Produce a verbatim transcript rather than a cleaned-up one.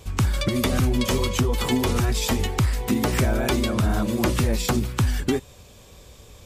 میگن اونجا جات خوب نشنی دیگه خبری یا معمول کشنی